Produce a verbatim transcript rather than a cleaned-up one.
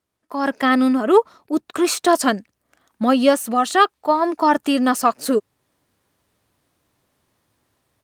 कर कानुनहरू उत्कृष्ट छन्! म यस वर्ष कम कर तिर्न सक्छु!